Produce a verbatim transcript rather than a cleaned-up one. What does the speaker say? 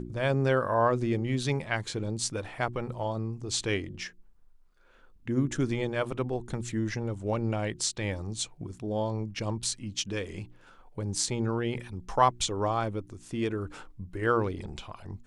Then there are the amusing accidents that happen on the stage. Due to the inevitable confusion of one-night stands with long jumps each day, when scenery and props arrive at the theater barely in time,